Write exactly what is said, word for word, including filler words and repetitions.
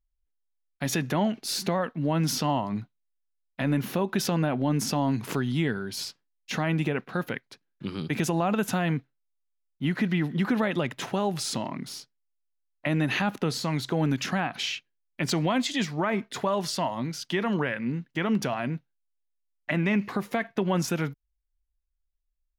I said, don't start one song and then focus on that one song for years trying to get it perfect. Mm-hmm. Because a lot of the time you could be, you could write like twelve songs and then half those songs go in the trash. And so why don't you just write twelve songs, get them written, get them done, and then perfect the ones that are